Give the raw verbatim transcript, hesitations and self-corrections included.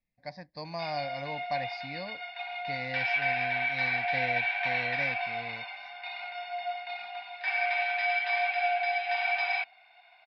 Acá se toma algo parecido, que es el, el te- tereré, que